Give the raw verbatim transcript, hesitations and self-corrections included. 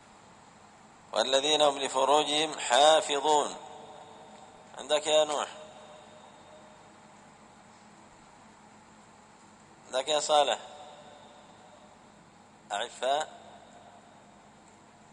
والذين هم لفروجهم حافظون. عندك يا نوح، عندك يا صالح. أعفاء